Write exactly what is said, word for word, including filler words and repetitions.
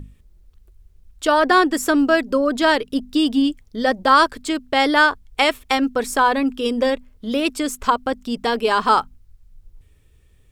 चौदां दिसंबर दो ज्हार इक्की गी लद्दाख च पैह्‌ला ऐफ्फ. ऐम्म. प्रसारण केंदर लेह च स्थापत कीता गेआ हा।